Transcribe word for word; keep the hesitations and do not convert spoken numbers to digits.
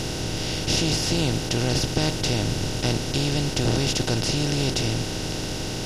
She seemed to respect him and even to wish to conciliate him.